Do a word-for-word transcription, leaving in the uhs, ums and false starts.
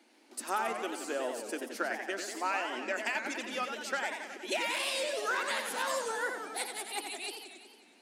tied themselves to the track. They're smiling. They're happy to be on the track. Yay! Run us over!